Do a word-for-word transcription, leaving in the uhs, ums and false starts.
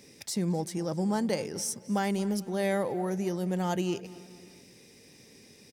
to Multi-Level Mondays. My name is Blair, or the Illuminati.